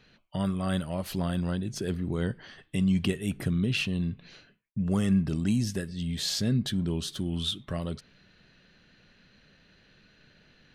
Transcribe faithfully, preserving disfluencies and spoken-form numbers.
online, offline, right? It's everywhere. And you get a commission when the leads that you send to those tools, products,